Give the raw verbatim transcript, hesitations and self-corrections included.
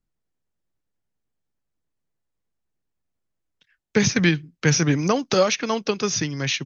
Percebi, percebi. Não, t- acho que não tanto assim, mas